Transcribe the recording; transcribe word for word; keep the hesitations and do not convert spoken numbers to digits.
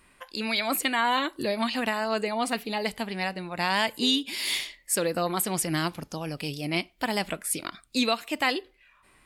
y muy emocionada. Lo hemos logrado, llegamos al final de esta primera temporada y sobre todo más emocionada por todo lo que viene para la próxima. ¿Y vos qué tal?